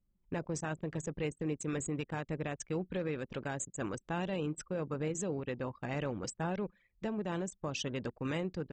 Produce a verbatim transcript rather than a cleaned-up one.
Nakon sastanka sa predstavnicima sindikata gradske uprave i vatrogasaca Mostara, Incko je obavezao ured O H R-a u Mostaru da mu danas pošalje dokument o